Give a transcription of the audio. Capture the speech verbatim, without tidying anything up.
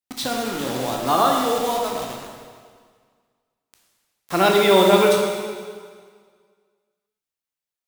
하는 여호와, 나 여호와가 하나님의 언약을